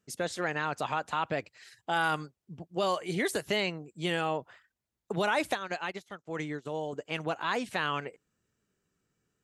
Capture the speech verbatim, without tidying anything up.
especially right now. It's a hot topic. Um, well, here's the thing, you know, what I found, I just turned forty years old, and what I found